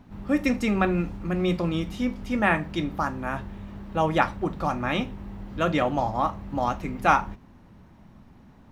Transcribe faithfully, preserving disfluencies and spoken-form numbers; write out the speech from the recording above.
เฮ้ยจริงๆมันมันมีตรงนี้ที่ที่แมงกินฟันนะเราอยากอุดก่อนไหมแล้วเดี๋ยวหมอหมอถึงจะ